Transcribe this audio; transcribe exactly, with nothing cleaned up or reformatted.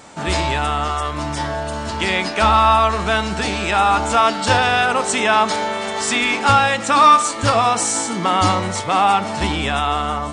Garvendia tagerotia, si aitos dos mans patria.